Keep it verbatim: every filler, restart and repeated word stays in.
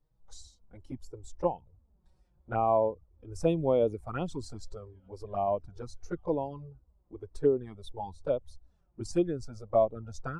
and keeps them strong. Now, in the same way as the financial system was allowed to just trickle on with the tyranny of the small steps, resilience is about understanding